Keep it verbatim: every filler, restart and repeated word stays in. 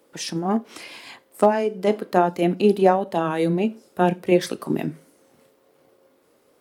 īpašumā. Vai deputātiem ir jautājumi par priekšlikumiem?